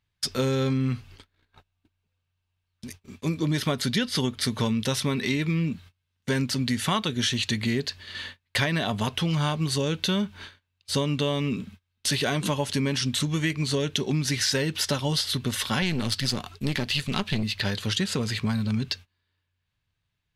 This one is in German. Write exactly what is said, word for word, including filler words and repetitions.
ähm, um, um jetzt mal zu dir zurückzukommen, dass man eben, wenn es um die Vatergeschichte geht, keine Erwartung haben sollte, sondern sich einfach auf den Menschen zubewegen sollte, um sich selbst daraus zu befreien, aus dieser negativen Abhängigkeit. Verstehst du, was ich meine damit?